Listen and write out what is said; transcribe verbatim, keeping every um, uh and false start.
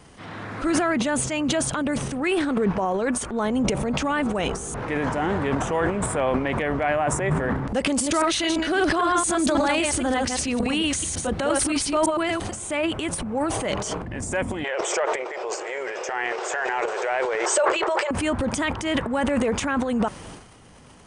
Crews are adjusting just under three hundred bollards lining different driveways. Get it done, get them shortened, so make everybody a lot safer. The construction could cause some delays for the next few weeks, but those we spoke with say it's worth it. It's definitely obstructing people's view to try and turn out of the driveway. So people can feel protected whether they're traveling by